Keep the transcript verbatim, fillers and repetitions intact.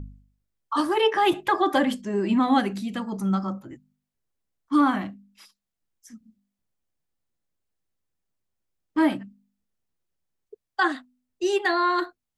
アフリカ行ったことある人、今まで聞いたことなかったです。はい。そう。はい。あ、いいな